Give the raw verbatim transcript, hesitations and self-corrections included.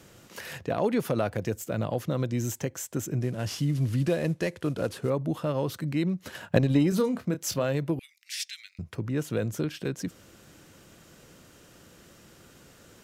Der Audioverlag hat jetzt eine Aufnahme dieses Textes in den Archiven wiederentdeckt und als Hörbuch herausgegeben. Eine Lesung mit zwei berühmten Stimmen. Tobias Wenzel stellt sie vor.